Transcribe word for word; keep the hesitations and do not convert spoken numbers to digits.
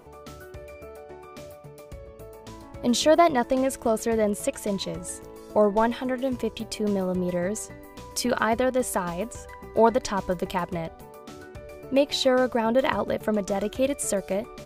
Ensure that nothing is closer than six inches, or one hundred fifty-two millimeters, to either the sides or the top of the cabinet. Make sure a grounded outlet from a dedicated circuit